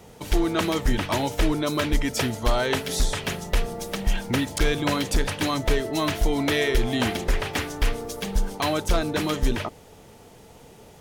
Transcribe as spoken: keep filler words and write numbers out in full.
Ngifuna amavili, angifuna ama-negative vibes. Ngicela ungangitext, ungangibheki, ungangifoneli. Angiwathanda amavili.